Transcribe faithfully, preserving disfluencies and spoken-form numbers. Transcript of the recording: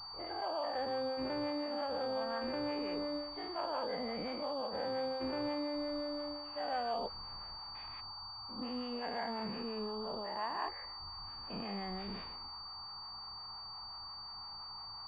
we are going to go back and